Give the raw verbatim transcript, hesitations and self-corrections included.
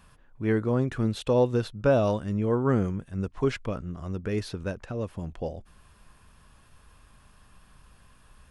We are going to install this bell in your room and the push button on the base of that telephone pole.